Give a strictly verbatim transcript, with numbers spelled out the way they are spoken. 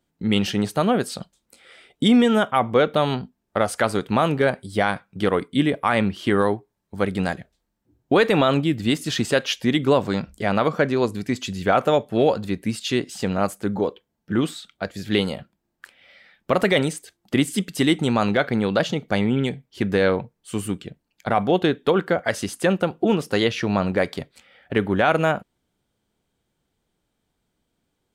меньше не становится. Именно об этом рассказывает манга «Я герой» или I'm Hero в оригинале. У этой манги двести шестьдесят четыре главы, и она выходила с две тысячи девятого по две тысячи семнадцатый год, плюс ответвление. Протагонист, тридцатипятилетний мангака-неудачник по имени Хидео Сузуки, работает только ассистентом у настоящего мангаки, регулярно